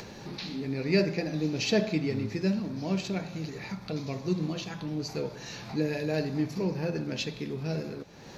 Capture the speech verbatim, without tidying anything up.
يعني الرياضي كان عنده مشاكل يعني في ذهنه وماش راح يحقق المردود وماش يحقق المستوى العالي. من فروض هذه المشاكل وهذا